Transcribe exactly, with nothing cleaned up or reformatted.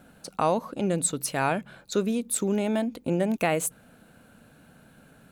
auch in den Sozial- sowie zunehmend in den Geist.